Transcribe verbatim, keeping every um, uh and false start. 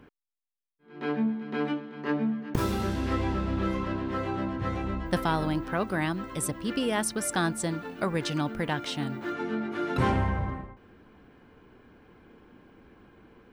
The following program is a P B S Wisconsin original production.